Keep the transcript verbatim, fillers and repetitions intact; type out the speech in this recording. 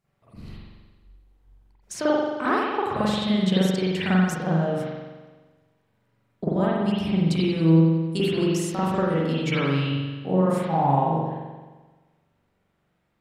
So I have a question just in terms of what we can do if we've suffered an injury or a fall